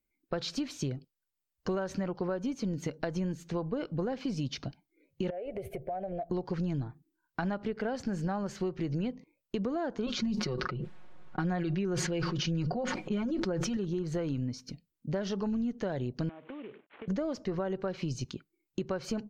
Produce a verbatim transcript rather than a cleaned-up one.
Почти все. Классной руководительницей одиннадцатого Б была физичка Ираида Степановна Луковнина. Она прекрасно знала свой предмет и была отличной теткой. Она любила своих учеников, и они платили ей взаимностью. Даже гуманитарии по натуре всегда успевали по физике, и по всем